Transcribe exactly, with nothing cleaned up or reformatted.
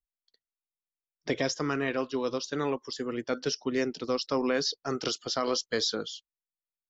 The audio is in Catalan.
D'aquesta manera els jugadors tenen la possibilitat d'escollir entre dos taulers en traspassar les peces.